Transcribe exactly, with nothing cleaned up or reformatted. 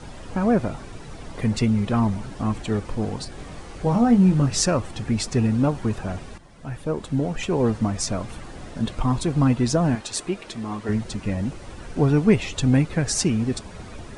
However, continued Armand after a pause, while I knew myself to be still in love with her, I felt more sure of myself, and part of my desire to speak to Marguerite again was a wish to make her see that